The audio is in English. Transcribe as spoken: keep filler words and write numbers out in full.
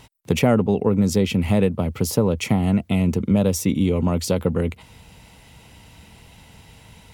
the charitable organization headed by Priscilla Chan and Meta C E O Mark Zuckerberg.